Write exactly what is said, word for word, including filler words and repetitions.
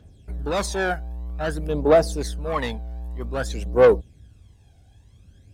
Blesser hasn't been blessed this morning, your blesser's broke.